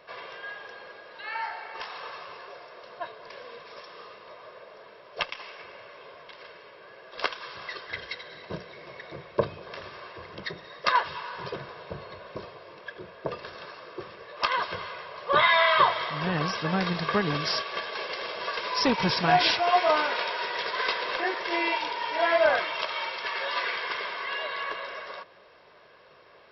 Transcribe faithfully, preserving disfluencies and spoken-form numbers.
There's the moment of brilliance. Super smash.